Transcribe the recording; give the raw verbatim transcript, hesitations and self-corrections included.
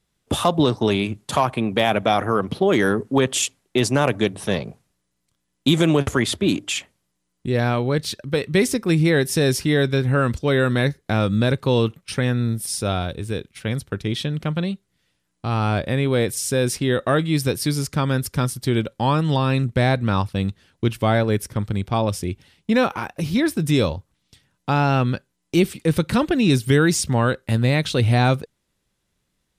publicly talking bad about her employer, which is not a good thing, even with free speech. Yeah, which basically here it says here that her employer, me- uh, medical trans, uh, is it transportation company? Uh, anyway, it says here, argues that Sousa's comments constituted online bad-mouthing, which violates company policy. You know, I, here's the deal. Um, if if a company is very smart and they actually have